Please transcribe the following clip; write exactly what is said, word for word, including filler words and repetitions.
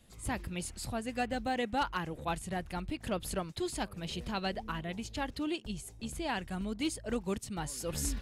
საქმის სხვაზე გადაბარება არ უყვარს, რადგან ფიქრობს, რომ თუ საქმეში თავად არ არის ჩართული, ის ისე არ გამოდის, როგორც მას სურს.